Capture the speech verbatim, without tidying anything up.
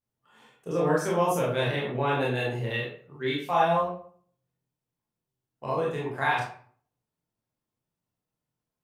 Doesn't work so well, so I'm gonna hit one and then hit read file. Well, it didn't crash.